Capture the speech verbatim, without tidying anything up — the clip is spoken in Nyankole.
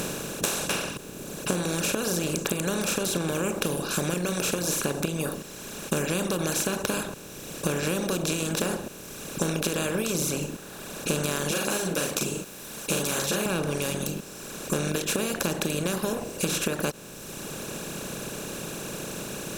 Omu nshozi twine omushozi Moroto hamwe n'omushozi Sabinyo, orurembo Masaka, orurembo Jinja, omugyera Rwizi, enyanja Albert, enyanja ya Bunyonyi. Omu bicweka twineho ekicweka